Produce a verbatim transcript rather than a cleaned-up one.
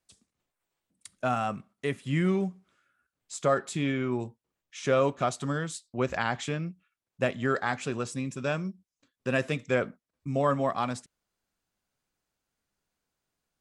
um, if you start to show customers with action that you're actually listening to them, then I think that more and more honesty